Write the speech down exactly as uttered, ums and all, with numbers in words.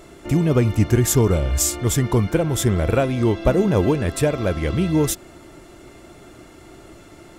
veintiuna a veintitrés horas. Nos encontramos en la radio para una buena charla de amigos